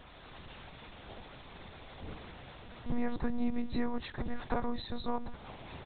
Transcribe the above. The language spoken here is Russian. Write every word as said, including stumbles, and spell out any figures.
между ними девочками второй сезон